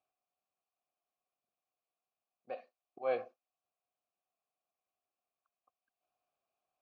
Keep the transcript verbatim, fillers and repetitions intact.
Mais ouais,